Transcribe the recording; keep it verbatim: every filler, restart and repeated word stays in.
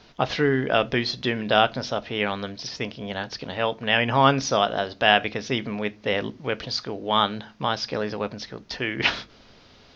I threw a boost of Doom and Darkness up here on them, just thinking, you know, it's going to help. Now, in hindsight, that was bad, because even with their weapon skill one, my Skelly's a weapon skill two.